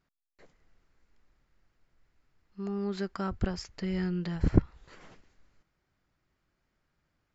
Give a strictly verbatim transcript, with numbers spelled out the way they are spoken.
музыка про стендов